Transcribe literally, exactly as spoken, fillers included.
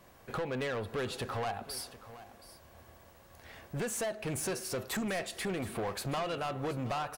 Tacoma Narrows Bridge to collapse. This set consists of two matched tuning forks mounted on wooden boxes.